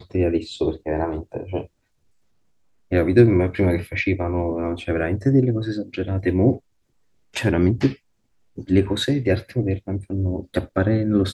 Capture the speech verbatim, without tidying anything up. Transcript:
di adesso, perché veramente, cioè, io capito che prima che facevano, cioè, veramente delle cose esagerate, mo, cioè, veramente le cose di arte moderna mi fanno chiappare nello